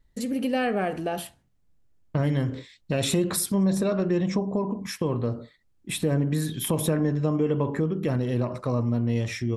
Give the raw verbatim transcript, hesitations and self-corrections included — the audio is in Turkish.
bilgiler verdiler. Aynen. Ya şey kısmı mesela da beni çok korkutmuştu orada. İşte yani biz sosyal medyadan böyle bakıyorduk yani el alt kalanlar ne yaşıyor